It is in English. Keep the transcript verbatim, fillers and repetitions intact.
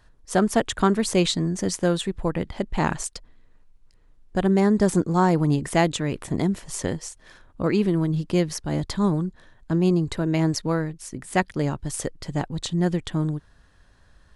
Some such conversations as those reported had passed. But a man doesn't lie when he exaggerates an emphasis, or even when he gives by a tone a meaning to a man's words exactly opposite to that which another tone would.